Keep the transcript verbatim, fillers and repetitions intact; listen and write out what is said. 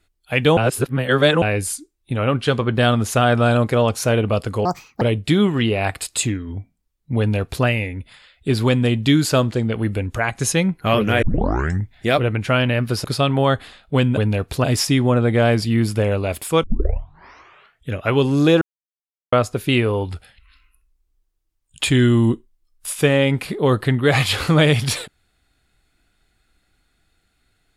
I don't, as my eyes, you know, I don't jump up and down on the sideline. I don't get all excited about the goal. What I do react to when they're playing is when they do something that we've been practicing. Oh, nice. Yep. But I've been trying to emphasize on more when when they're playing. I see one of the guys use their left foot. You know, I will literally across the field to thank or congratulate